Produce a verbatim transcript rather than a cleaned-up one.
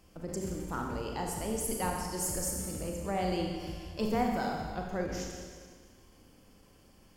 of a different family as they sit down to discuss something they've rarely, if ever, approached